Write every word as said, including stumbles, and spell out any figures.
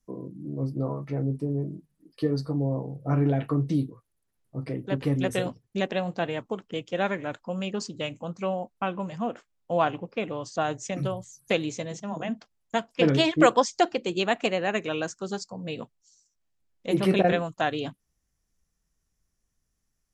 o no, no, realmente me- quiero es como arreglar contigo. Ok, ¿tú Le, qué le, harías ahí? pregu- le preguntaría por qué quiere arreglar conmigo si ya encontró algo mejor o algo que lo está haciendo feliz en ese momento. O sea, ¿qué, Bueno, qué es el y, propósito que te lleva a querer arreglar las cosas conmigo? Es ¿y lo qué que le tal? preguntaría.